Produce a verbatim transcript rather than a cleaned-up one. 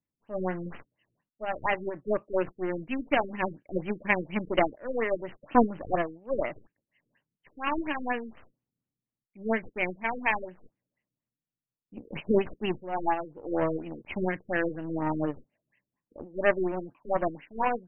And but as your book goes through in detail, and has, as you kind of hinted at earlier, this comes at a risk. How has, in your experience, how has hate speech laws or, you know, counterterrorism laws, whatever you want to call them, how has